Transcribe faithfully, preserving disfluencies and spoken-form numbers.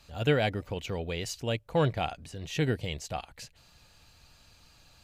other agricultural waste like corn cobs and sugarcane stalks.